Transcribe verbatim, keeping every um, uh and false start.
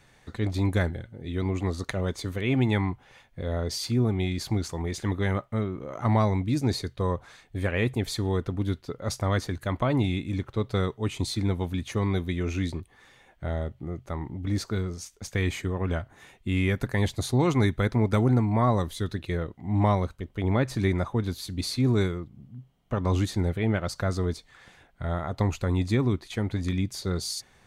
закрыть деньгами. Ее нужно закрывать временем, силами и смыслом. Если мы говорим о малом бизнесе, то, вероятнее всего, это будет основатель компании или кто-то очень сильно вовлеченный в ее жизнь, там, близко стоящий у руля. И это, конечно, сложно, и поэтому довольно мало все-таки малых предпринимателей находят в себе силы продолжительное время рассказывать о том, что они делают, и чем-то делиться с